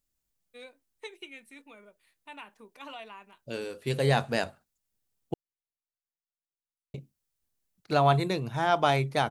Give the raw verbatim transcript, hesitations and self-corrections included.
คือไม่มีเงินซื้อหวยแบบขนาดถูกเก้าร้อยล้านอ่ะเออพี่ก็อยากแบบรางวัลที่หนึ่งห้าใบจาก